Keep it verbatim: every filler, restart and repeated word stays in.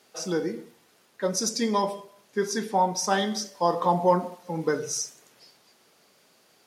axillary consisting of thyrsiform cymes or compound umbels.